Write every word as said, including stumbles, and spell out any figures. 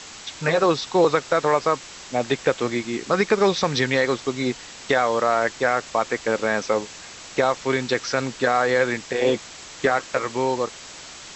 नहीं तो उसको हो सकता है थोड़ा सा ना दिक्कत होगी कि ना दिक्कत का उसको समझ नहीं आएगा उसको कि क्या हो रहा है, क्या बातें कर रहे हैं सब, क्या फुल इंजेक्शन, क्या एयर इनटेक, क्या टर्बो और